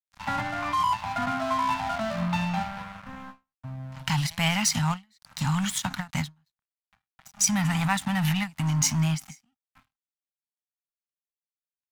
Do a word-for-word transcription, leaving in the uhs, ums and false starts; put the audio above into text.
Καλησπέρα σε όλους και όλους τους ακροατές μας. Σήμερα θα διαβάσουμε ένα βιβλίο για την ενσυναίσθηση